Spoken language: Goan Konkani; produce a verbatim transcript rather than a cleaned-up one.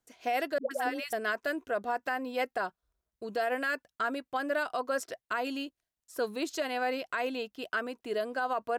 हेर गजाली सनातन प्रभातान येता उदारणांत आमी पंदरा ऑगस्ट आयली सव्वीस जानेवारी आयली की आमी तिरंगा वापर